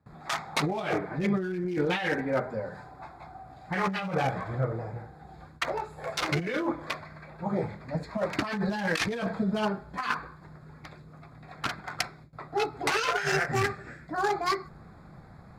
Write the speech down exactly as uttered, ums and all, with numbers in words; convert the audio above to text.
One. I think we really need a ladder to get up there. I don't have a ladder. You have a ladder? Yes. You do? Okay, let's climb the ladder. Get up to the top. But Daddy,